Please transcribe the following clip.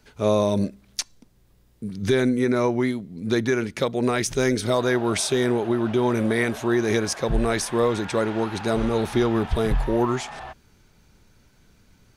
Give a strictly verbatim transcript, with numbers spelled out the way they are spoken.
Um, then, you know, we they did a couple nice things, how they were seeing what we were doing in man free. They hit us a couple nice throws. They tried to work us down the middle of the field. We were playing quarters.